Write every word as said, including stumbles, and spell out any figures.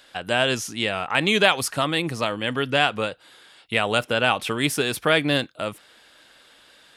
That is, yeah, I knew that was coming because I remembered that, but yeah, I left that out. Teresa is pregnant of